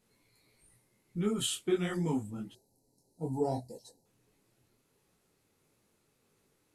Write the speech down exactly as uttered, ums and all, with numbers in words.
New spinner movement. A racket.